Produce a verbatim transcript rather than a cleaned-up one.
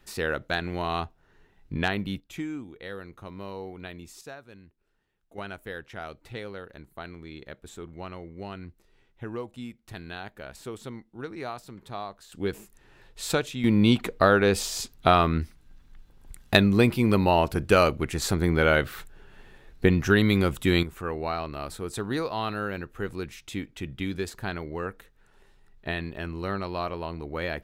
Sarah Benoit, ninety-two, Aaron Comeau, ninety-seven, Gwenna Fairchild-Taylor, and finally, episode one oh one, Hiroki Tanaka. So some really awesome talks with such unique artists, um, and linking them all to Doug, which is something that I've been dreaming of doing for a while now. So it's a real honor and a privilege to to do this kind of work and and learn a lot along the way. I